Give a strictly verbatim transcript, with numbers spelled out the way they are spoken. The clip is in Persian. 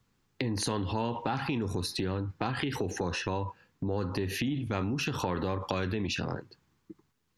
انسانها، برخی نخستیان، برخی خفاشها، ماده فیل و موش خاردار قاعده میشوند.